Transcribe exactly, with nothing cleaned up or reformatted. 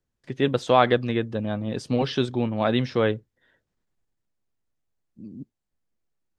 كتير، بس هو عجبني جدا يعني. اسمه وش سجون، هو قديم شوية.